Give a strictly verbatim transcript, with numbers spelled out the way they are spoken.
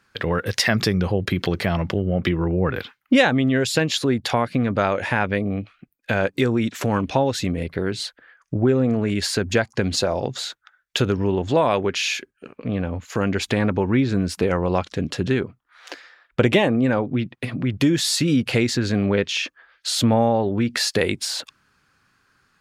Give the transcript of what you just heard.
or attempting to hold people accountable won't be rewarded. Yeah, I mean, you're essentially talking about having uh, elite foreign policymakers willingly subject themselves to the rule of law, which, you know, for understandable reasons, they are reluctant to do. But again, you know, we we do see cases in which small, weak states